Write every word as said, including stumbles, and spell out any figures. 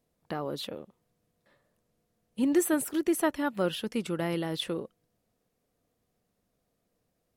પ્રગટાવો છો. હિન્દુ સંસ્કૃતિ સાથે આપ વર્ષોથી જોડાયેલા છો.